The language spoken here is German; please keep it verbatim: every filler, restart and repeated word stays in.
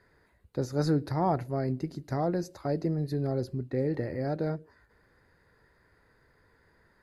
Das Resultat war ein digitales, dreidimensionales Modell der Erde.